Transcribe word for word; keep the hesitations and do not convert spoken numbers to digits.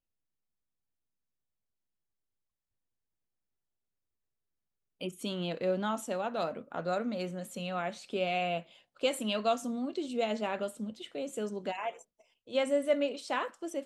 E sim, eu, eu- nossa, eu adoro, adoro mesmo, assim, eu acho que é, porque assim, eu gosto muito de viajar, gosto muito de conhecer os lugares, e às vezes é meio chato você